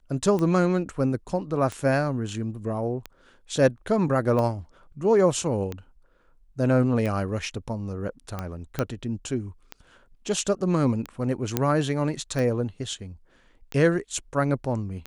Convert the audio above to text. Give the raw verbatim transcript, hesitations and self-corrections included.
until the moment when the Comte de la Fère, resumed Raoul, said, "Come, Bragelonne, draw your sword." Then only I rushed upon the reptile and cut it in two, just at the moment when it was rising on its tail and hissing, ere it sprang upon me.